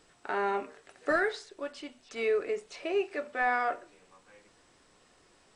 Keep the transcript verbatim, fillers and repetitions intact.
Um, first, what you do is take about